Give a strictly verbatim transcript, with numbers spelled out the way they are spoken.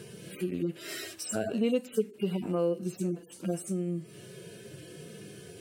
Så lille tip det her med, ligesom at sådan